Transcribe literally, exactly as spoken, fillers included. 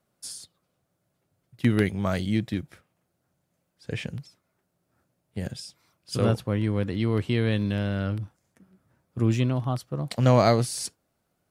during my YouTube sessions. Yes. So, so that's where you were. That you were here in uh, Rugino Hospital. No, I was